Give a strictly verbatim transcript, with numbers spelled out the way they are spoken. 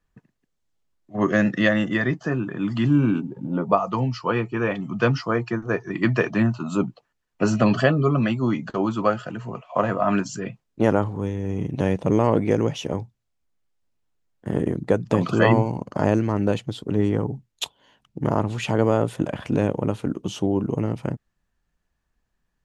وإن- يعني يا ريت ال- الجيل اللي بعدهم شوية كده، يعني قدام شوية كده يبدأ الدنيا تتظبط. بس انت متخيل ان دول لما يجوا يتجوزوا بقى يخلفوا، الحوار هيبقى عامل ازاي؟ يا لهوي، ده هيطلعوا أجيال وحشة أوي. يعني بجد انت متخيل؟ هيطلعوا عيال ما عندهاش مسؤولية و... وما يعرفوش حاجة بقى في الأخلاق ولا في الأصول ولا فاهم.